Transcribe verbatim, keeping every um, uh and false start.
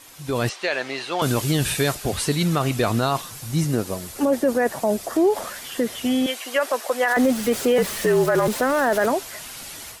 De rester à la maison et ne rien faire pour Céline Marie Bernard, dix-neuf ans. Moi, je devrais être en cours. Je suis étudiante en première année du B T S au Valentin, à Valence.